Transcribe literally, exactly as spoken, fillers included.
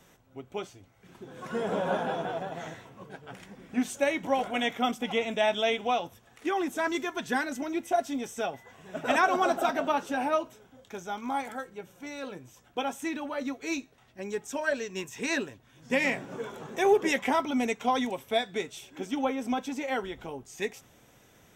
with pussy. You stay broke when it comes to getting that laid wealth. The only time you get vagina is when you're touching yourself. And I don't want to talk about your health, because I might hurt your feelings. But I see the way you eat, and your toilet needs healing. Damn, it would be a compliment to call you a fat bitch, because you weigh as much as your area code, six.